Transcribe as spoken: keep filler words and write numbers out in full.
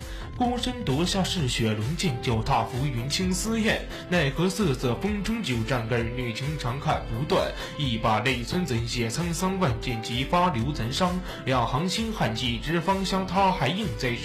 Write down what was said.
躬身夺下嗜血龙剑，脚踏浮云青丝燕。奈何瑟瑟风中九丈，儿女情长看不断。一把泪寸怎写沧桑，万箭齐发留残伤。两行星汉几枝芳香，他还印在